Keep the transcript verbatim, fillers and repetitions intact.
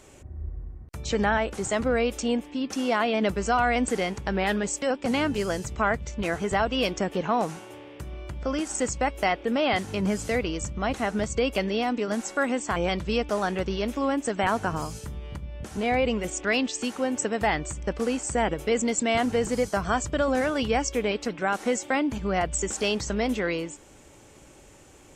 Chennai, December eighteenth P T I. In a bizarre incident, a man mistook an ambulance parked near his Audi and took it home. Police suspect that the man, in his thirties, might have mistaken the ambulance for his high-end vehicle under the influence of alcohol. Narrating the strange sequence of events, the police said a businessman visited the hospital early yesterday to drop his friend who had sustained some injuries.